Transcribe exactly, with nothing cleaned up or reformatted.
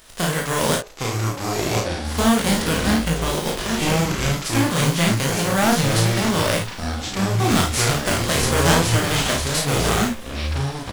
Thunderbolt it. Thunderbolt it. Flown into an uncontrollable passion. Startling Jenkins and arousing Mister Galloway. We'll not stop at a place where that sort of injustice goes on.